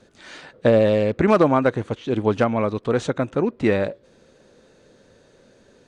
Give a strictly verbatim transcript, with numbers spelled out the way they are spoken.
Eh, prima domanda che fac- rivolgiamo alla dottoressa Cantarutti è: